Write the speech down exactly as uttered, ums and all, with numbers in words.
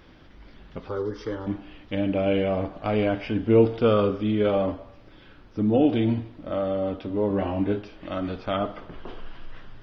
I play with Shan, and I uh, I actually built uh, the uh, the molding uh, to go around it on the top.